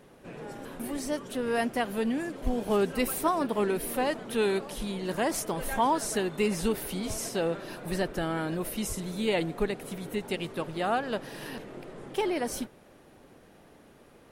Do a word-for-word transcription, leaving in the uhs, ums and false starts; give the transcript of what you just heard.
Vous êtes intervenu pour défendre le fait qu'il reste en France des offices. Vous êtes un office lié à une collectivité territoriale. Quelle est la situation ?